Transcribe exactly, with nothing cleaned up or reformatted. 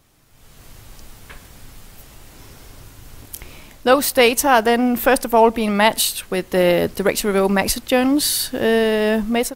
Those data are then first of all being matched with the direct-to-reveal Maxit journals uh, method.